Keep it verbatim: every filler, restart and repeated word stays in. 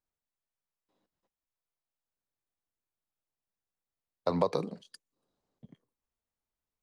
البطل.